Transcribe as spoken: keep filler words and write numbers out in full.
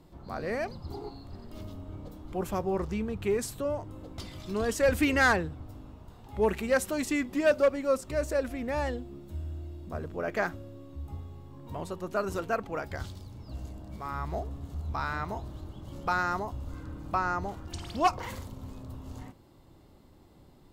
Vale. Por favor, dime que esto no es el final. Porque ya estoy sintiendo, amigos, que es el final. Vale, por acá. Vamos a tratar de saltar por acá. Vamos, vamos, vamos, vamos. ¡Wow!